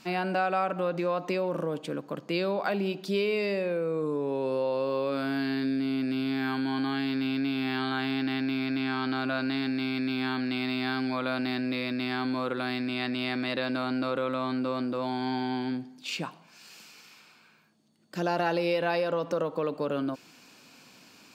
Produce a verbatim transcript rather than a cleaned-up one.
E andare di oteo roce lo corteo alichie Calaralera e rotoro colo corono.